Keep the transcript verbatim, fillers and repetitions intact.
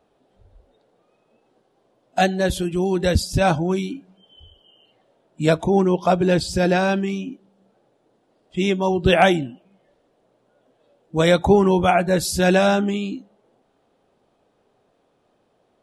أن سجود السهو يكون قبل السلام في موضعين، ويكون بعد السلام